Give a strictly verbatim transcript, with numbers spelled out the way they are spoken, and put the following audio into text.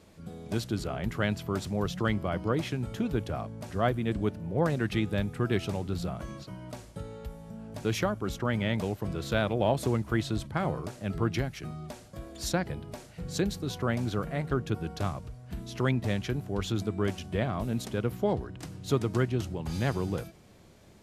This design transfers more string vibration to the top, driving it with more energy than traditional designs. The sharper string angle from the saddle also increases power and projection. Second, since the strings are anchored to the top, string tension forces the bridge down instead of forward, so the bridges will never lift.